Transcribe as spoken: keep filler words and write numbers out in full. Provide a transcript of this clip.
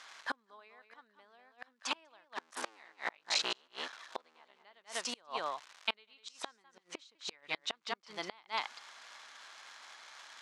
Come lawyer, come miller, come tailor, come singer, cried she, holding out a net of steel, and at each summons a fish appeared and jumped into the net.